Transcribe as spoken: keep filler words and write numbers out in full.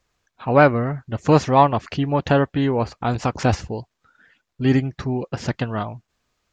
However, the first round of chemotherapy was unsuccessful, leading to a second round.